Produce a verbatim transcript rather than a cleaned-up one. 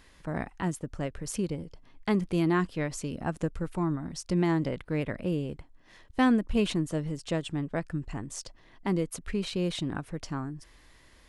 For as the play proceeded, and the inaccuracy of the performers demanded greater aid, found the patience of his judgment recompensed, and its appreciation of her talents.